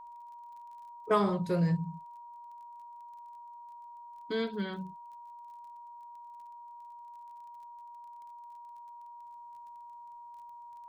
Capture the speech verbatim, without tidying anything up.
Pronto, né? Uhum.